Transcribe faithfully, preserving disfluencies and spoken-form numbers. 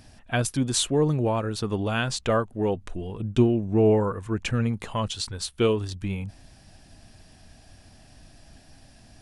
as through the swirling waters of the last dark whirlpool a dull roar of returning consciousness filled his being.